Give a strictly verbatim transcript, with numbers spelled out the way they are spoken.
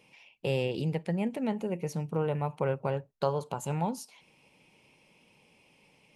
Eh, independientemente de que sea un problema por el cual todos pasemos